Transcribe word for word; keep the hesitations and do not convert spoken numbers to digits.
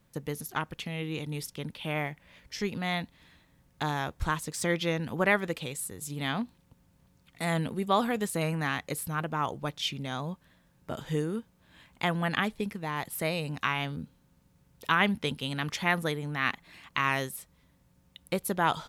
It's a business opportunity, a new skincare treatment, a plastic surgeon, whatever the case is, you know? And we've all heard the saying that it's not about what you know, but who. And when I think of that saying, I'm I'm thinking and I'm translating that as it's about